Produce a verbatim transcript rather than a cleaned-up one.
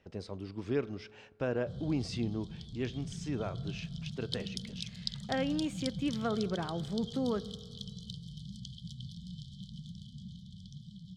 Atenção dos governos para o ensino e as necessidades estratégicas. A Iniciativa Liberal voltou a